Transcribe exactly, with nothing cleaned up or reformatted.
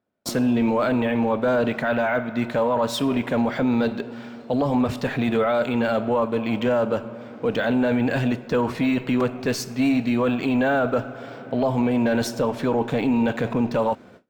سلم وأنعم وبارك على عبدك ورسولك محمد. اللهم افتح لدعائنا أبواب الإجابة واجعلنا من أهل التوفيق والتسديد والإنابة. اللهم إنا نستغفرك إنك كنت غفورا